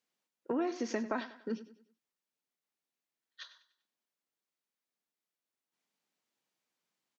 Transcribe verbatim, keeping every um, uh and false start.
Ouais, c'est sympa.